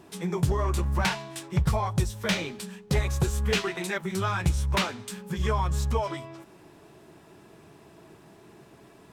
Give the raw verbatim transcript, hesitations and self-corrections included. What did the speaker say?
In the world of rap, he carved his fame. Gangsta spirit in every line he spun. The Yarn story.